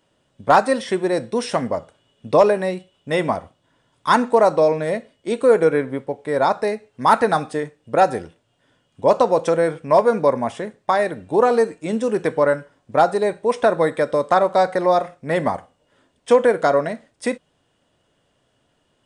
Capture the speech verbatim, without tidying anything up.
Brazil শিবিরে দুঃসংবাদ, দলে নেই নেইমার। আনকোরা দল নিয়ে ইকুয়েডরের বিপক্ষে রাতে মাঠে নামছে ব্রাজিল। গত বছরের নভেম্বর মাসে পায়ের গোড়ালির ইনজুরিতে পড়েন ব্রাজিলের পোস্টার বয় খ্যাত তারকা খেলোয়াড় নেইমার। চোটের কারণে